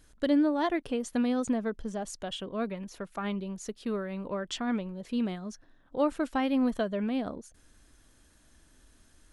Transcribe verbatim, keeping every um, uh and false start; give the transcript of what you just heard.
But in the latter case, the males never possess special organs for finding, securing, or charming the females, or for fighting with other males.